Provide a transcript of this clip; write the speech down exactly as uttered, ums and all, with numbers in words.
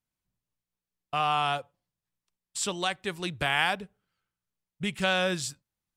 uh, selectively bad because